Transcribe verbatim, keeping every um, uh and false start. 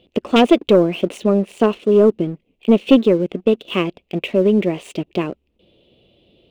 The closet door had swung softly open, and a figure with a big hat and trailing dress stepped out.